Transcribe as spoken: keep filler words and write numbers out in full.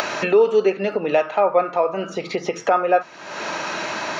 लो जो देखने को मिला था वन थाउजेंड सिक्सटी सिक्स का मिला।